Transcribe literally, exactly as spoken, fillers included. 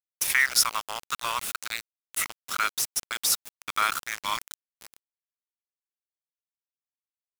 Viele Salamanderlarven drin, Flusskrebs, Krebs, Bewächter warten.